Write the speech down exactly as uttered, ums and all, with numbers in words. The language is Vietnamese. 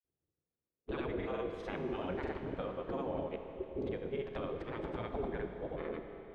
Tôi không sẵn mở ra cửa cơ hội những ý tưởng thành phần không được của bạn.